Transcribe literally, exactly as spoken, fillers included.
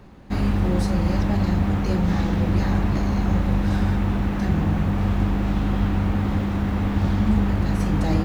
โอ้เสียปัญญาเตรียมมาทุกอย่างแล้วแต่